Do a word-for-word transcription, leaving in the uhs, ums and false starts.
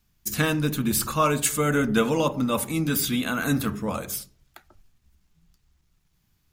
tended to discourage further development of industry and enterprise.